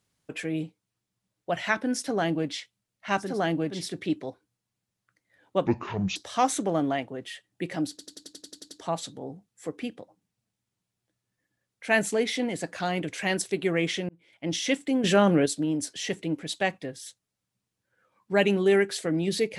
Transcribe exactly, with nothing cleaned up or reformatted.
poetry, what happens to language happens to language happens to people. What becomes possible in language becomes possible for people. Translation is a kind of transfiguration, and shifting genres means shifting perspectives. Writing lyrics for music